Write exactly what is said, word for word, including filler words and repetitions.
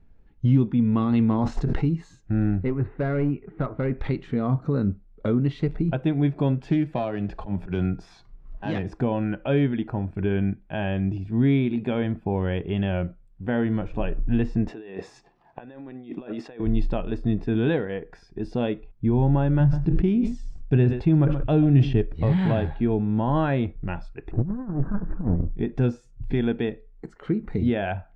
you'll be my masterpiece. Mm. It was very, felt very patriarchal and ownership-y. I think we've gone too far into confidence, and yeah. it's gone overly confident, and he's really going for it in a very much like, listen to this. And then when you, like you say, when you start listening to the lyrics, it's like, you're my masterpiece, but there's too much ownership yeah. of like, you're my masterpiece. Yeah, exactly. It does feel a bit... It's creepy. Yeah.